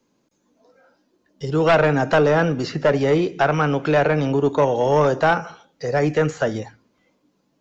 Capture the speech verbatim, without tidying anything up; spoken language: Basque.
Hirugarren atalean bisitariei arma nuklearren inguruko gogoeta eragiten zaie.